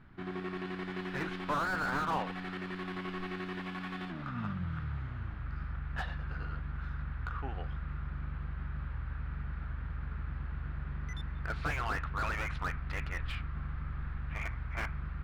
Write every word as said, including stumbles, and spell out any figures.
He's burning out. Cool. This thing like really makes my dick itch.